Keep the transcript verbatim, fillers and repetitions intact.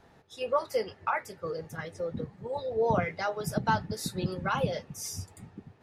He wrote an article entitled "The Wool War" that was about the swing riots.